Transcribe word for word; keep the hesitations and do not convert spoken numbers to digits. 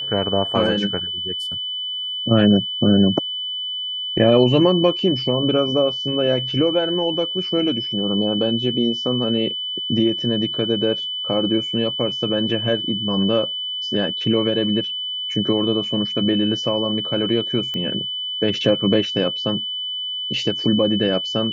Tekrar daha fazla Aynen. çıkarabileceksin. Aynen. Aynen. Ya o zaman bakayım şu an biraz da aslında ya kilo verme odaklı şöyle düşünüyorum ya bence bir insan hani diyetine dikkat eder, kardiyosunu yaparsa bence her idmanda ya kilo verebilir. Çünkü orada da sonuçta belirli sağlam bir kalori yakıyorsun yani. beş çarpı beş de yapsan işte full body de yapsan